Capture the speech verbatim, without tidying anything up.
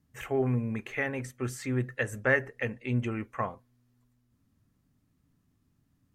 Throwing mechanics perceive it as bad and injury-prone.